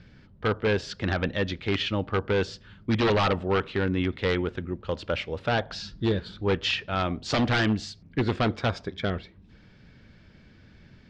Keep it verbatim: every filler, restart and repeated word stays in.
purpose, can have an educational purpose. We do a lot of work here in the U K with a group called Special Effects. Yes. Which um, sometimes is a fantastic charity.